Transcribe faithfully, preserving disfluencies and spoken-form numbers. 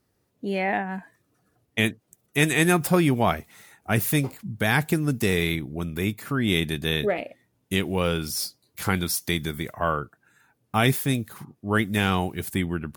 Yeah. And, and, and I'll tell you why. I think back in the day when they created it, right. it was kind of state of the art. I think right now, if they were to